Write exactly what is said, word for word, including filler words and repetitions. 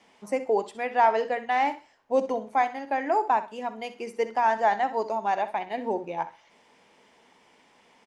से कोच में ट्रैवल करना है वो तुम फाइनल कर लो, बाकी हमने किस दिन कहाँ जाना है वो तो हमारा फाइनल हो गया।